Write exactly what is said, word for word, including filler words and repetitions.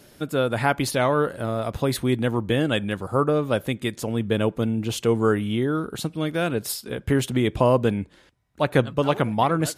It's uh, the Happiest Hour, uh, a place we had never been, I'd never heard of. I think it's only been open just over a year or something like that. It's, it appears to be a pub and like a, but like a modernist